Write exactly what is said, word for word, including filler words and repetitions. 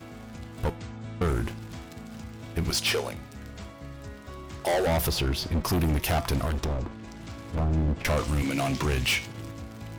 Third, it was chilling. All officers, including the captain, are dead, lying in the chart room and on bridge.